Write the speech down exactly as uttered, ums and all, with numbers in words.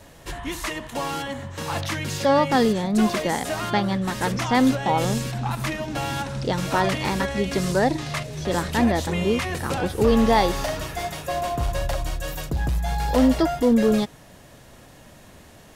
So kalian jika pengen makan sampel yang paling enak di Jember, silahkan datang di kampus U I N guys. Untuk bumbunya